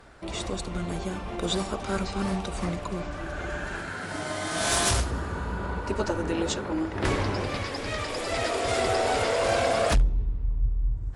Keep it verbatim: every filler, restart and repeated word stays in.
Και στο στην Παναγιά πως δεν θα πάρω πάνω με το φωνικό. Τίποτα δεν τελείωσε ακόμα.